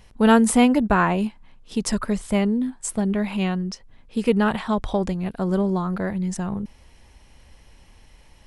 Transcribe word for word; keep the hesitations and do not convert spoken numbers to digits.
When on saying goodbye, he took her thin, slender hand, he could not help holding it a little longer in his own.